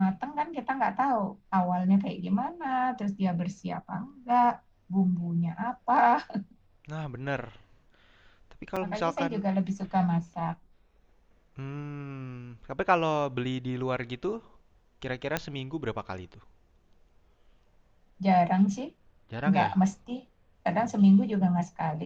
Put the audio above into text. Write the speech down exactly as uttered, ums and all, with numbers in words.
mateng kan kita nggak tahu awalnya kayak gimana, terus dia bersih apa enggak, bumbunya apa. Nah, bener. Tapi kalau Makanya saya misalkan, juga lebih suka masak. hmm, tapi kalau beli di luar gitu, kira-kira seminggu berapa kali tuh? Jarang sih, Jarang nggak ya? mesti. Kadang seminggu juga nggak sekali.